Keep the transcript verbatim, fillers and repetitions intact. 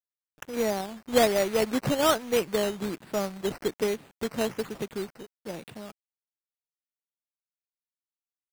Yeah, yeah, yeah, yeah. You cannot make the leap from descriptive because this is a case. Yeah, you cannot.